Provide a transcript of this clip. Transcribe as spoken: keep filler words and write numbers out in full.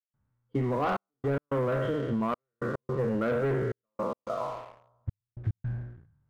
He lost the general election to moderate Republican Leverett Salazar.